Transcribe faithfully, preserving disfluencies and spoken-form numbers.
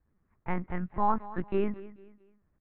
and enforce the gains